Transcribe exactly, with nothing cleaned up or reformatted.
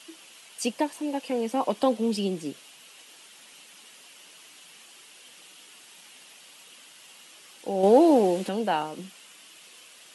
직각삼각형에서 어떤 공식인지. 오, 정답.